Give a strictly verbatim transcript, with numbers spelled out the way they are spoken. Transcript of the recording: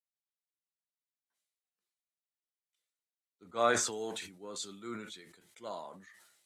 The guy thought he was a lunatic at large.